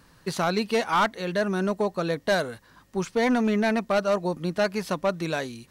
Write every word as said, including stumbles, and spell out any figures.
वैशाली के आठ एल्डरमैनों को कलेक्टर पुष्पेंद्र मीणा ने पद और गोपनीयता की शपथ दिलाई।